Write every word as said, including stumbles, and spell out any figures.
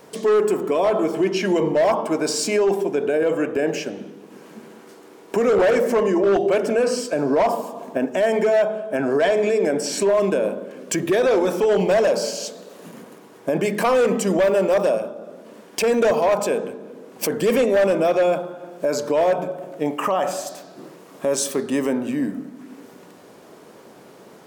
Spirit of God with which you were marked with a seal for the day of redemption. Put away from you all bitterness and wrath and anger and wrangling and slander, together with all malice. And be kind to one another, tender-hearted, forgiving one another as God in Christ has forgiven you.